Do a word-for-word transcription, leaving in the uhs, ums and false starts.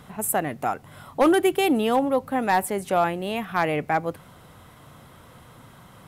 হাসানের দল। অন্যদিকে নিয়ম রক্ষার ম্যাচে জয় নিয়ে হারের ব্যবধান